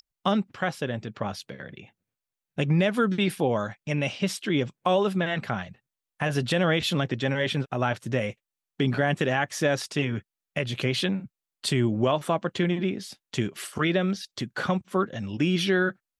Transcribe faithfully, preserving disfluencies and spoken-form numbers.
unprecedented prosperity. Like never before in the history of all of mankind has a generation like the generations alive today been granted access to education, to wealth opportunities, to freedoms, to comfort and leisure,